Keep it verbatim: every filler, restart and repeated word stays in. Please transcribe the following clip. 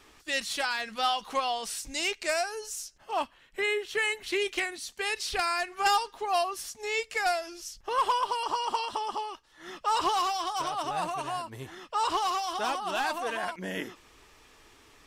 Spitshine Velcro sneakers? Oh, he thinks he can spitshine Velcro sneakers! Stop laughing at me! Stop laughing at me!